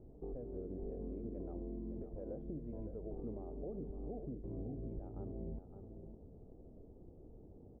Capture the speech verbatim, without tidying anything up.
Persönlich entgegen, genau. Bitte löschen Sie diese Rufnummer und rufen Sie nie wieder an.